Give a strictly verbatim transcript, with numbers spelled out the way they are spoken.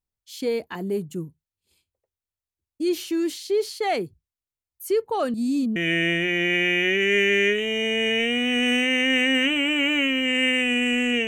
ṣe àlejò. Iṣu ṣíṣè tí kò yí ni.